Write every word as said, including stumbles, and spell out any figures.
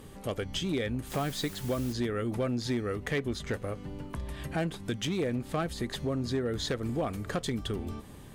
are the G N five six one zero one zero cable stripper and the G N five six one zero seven one cutting tool.